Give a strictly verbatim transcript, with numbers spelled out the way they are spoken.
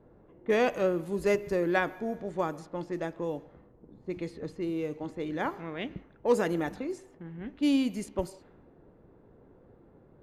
que euh, vous êtes là pour pouvoir dispenser d'accord ces, ces conseils-là oui. aux animatrices mm-hmm. qui dispensent